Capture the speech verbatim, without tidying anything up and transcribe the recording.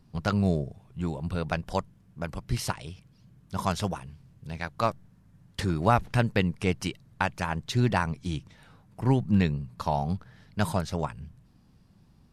ตะงูอยู่อำเภอบรรพตบรรพตพิสัยนครสวรรค์นะครับก็ถือว่าท่านเป็นเกจิอาจารย์ชื่อดังอีกรูปหนึ่งของนครสวรรค์